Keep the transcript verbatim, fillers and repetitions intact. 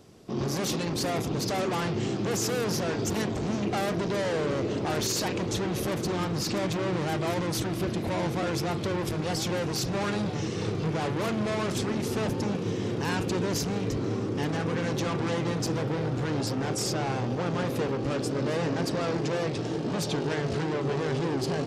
Positioning himself in the start line. This is our tenth heat of the day, our second three fifty on the schedule. We have all those three fifty qualifiers left over from yesterday this morning. We've got one more three fifty after this heat, and then we're going to jump right into the Grand Prix, and that's uh, one of my favorite parts of the day, and that's why we dragged Mister Grand Prix over here. He was